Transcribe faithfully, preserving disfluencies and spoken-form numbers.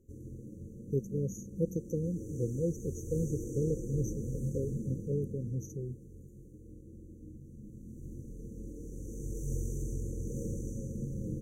It was, at the time, the most expensive bullet missile in American history.